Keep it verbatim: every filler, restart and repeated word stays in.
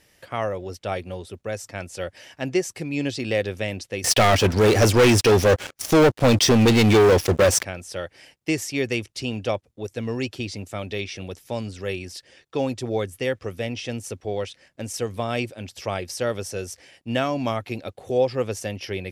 Cara was diagnosed with breast cancer, and this community-led event they started ra- has raised over four point two million euro for breast cancer. This year they've teamed up with the Marie Keating Foundation with funds raised going towards their prevention, support and Survive and Thrive services, now marking a quarter of a century in